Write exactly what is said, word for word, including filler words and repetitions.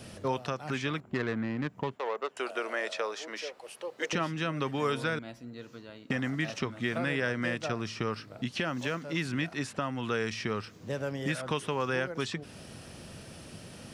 O tatlıcılık geleneğini Kosova'da sürdürmeye çalışmış. Üç amcam da bu özel Türkiye'nin birçok yerine yaymaya çalışıyor. İki amcam İzmit, İstanbul'da yaşıyor. Biz Kosova'da yaklaşık